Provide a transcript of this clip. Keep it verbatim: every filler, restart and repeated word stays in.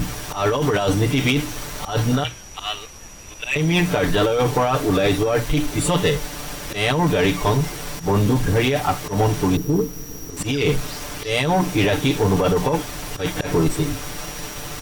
আৰব ৰাজনীতিবিদ আদনান আল উলাইমিৰ কাৰ্যালয়ৰ পৰা ওলাই যোৱাৰ ঠিক পিছতে তেওঁৰ গাড়ীখন বন্দুকধাৰীয়ে আক্ৰমণ কৰিছিল, যিয়ে তেওঁৰ ইৰাকী অনুবাদকক হত্যা কৰিছিল।